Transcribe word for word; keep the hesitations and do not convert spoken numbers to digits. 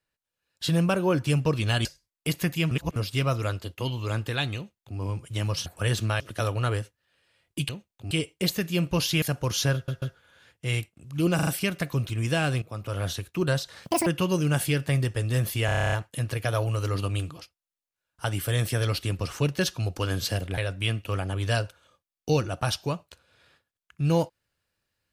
Sin embargo, el tiempo ordinario, este tiempo nos lleva durante todo durante el año, como ya hemos Cuaresma explicado alguna vez, y que este tiempo siempre por ser eh, de una cierta continuidad en cuanto a las lecturas, sobre todo de una cierta independencia entre cada uno de los domingos. A diferencia de los tiempos fuertes, como pueden ser el Adviento, la Navidad o la Pascua, no